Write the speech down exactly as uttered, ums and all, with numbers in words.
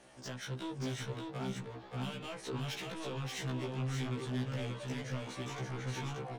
জাতিসত্ত্ব অনুষ্ঠিত অনুষ্ঠিত নন্দীগ্রাম নির্বাচনের দায়িত্বে সংশ্লিষ্ট প্রশাসন